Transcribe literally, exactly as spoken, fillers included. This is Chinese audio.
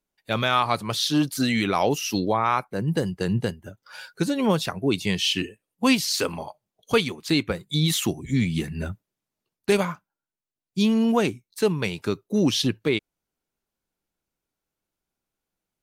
有没有？什么狮子与老鼠啊，等等等等的。可是你有没有想过一件事？为什么会有这本伊索寓言呢？对吧？因为这每个故事背